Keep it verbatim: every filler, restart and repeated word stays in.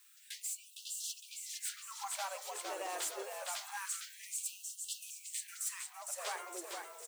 Gotta keep that ass lit.